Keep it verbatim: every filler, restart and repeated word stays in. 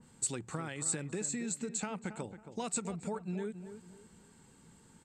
Price, and this is The Topical. Lots of important news.